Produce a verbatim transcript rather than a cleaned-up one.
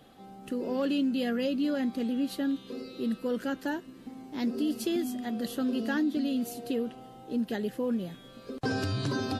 to All India Radio and Television in Kolkata and teaches at the Sangeetanjali Institute in California.